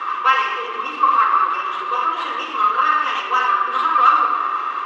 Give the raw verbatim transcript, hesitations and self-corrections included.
Vale, el mismo fármaco, pero nuestro cuerpo no es el mismo, no reacciona igual, no se ha probado.